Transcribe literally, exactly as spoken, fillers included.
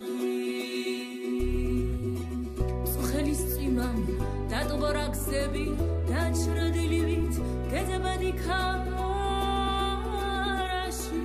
წხელის წიმამ დატყორა გზები დაჩრდილივით გეძებადი ქარაში